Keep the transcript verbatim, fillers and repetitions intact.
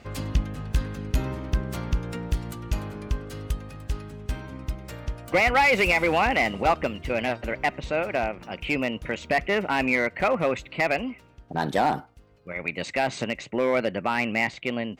Grand Rising, everyone, and welcome to another episode of A Human Perspective. I'm your co-host, Kevin. And I'm John. Where we discuss and explore the divine masculine